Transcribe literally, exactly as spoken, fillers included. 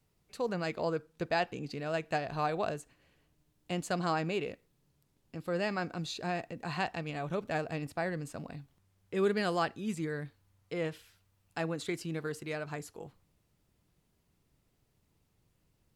told them like all the, the bad things, you know, like that, how I was, and somehow I made it. And for them, I'm, I'm, I, I had, I mean, I would hope that I inspired them in some way. It would have been a lot easier if I went straight to university out of high school.